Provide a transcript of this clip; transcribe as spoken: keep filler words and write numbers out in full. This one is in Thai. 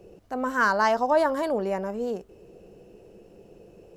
แต่มหาลัยเขาก็ยังให้หนูเรียนนะพี่